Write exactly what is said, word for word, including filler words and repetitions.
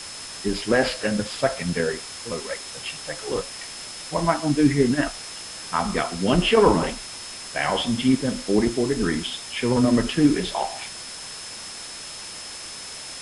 is less than the secondary flow rate. Let's just take a look. What am I going to do here now? I've got one chiller ring, one thousand G F M, forty-four degrees. Chiller number two is off.